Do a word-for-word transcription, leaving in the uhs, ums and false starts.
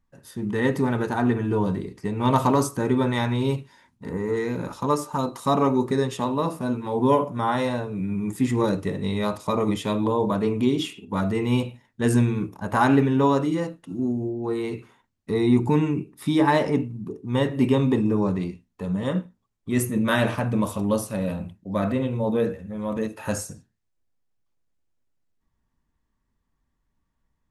في بداياتي وانا بتعلم اللغة ديت، لانه انا خلاص تقريبا يعني ايه، إيه، خلاص هتخرج وكده ان شاء الله. فالموضوع معايا مفيش وقت، يعني هتخرج ان شاء الله وبعدين جيش وبعدين ايه لازم اتعلم اللغة ديت، ويكون في عائد مادي جنب اللغة ديت، تمام، يسند معايا لحد ما اخلصها يعني، وبعدين الموضوع الموضوع يتحسن.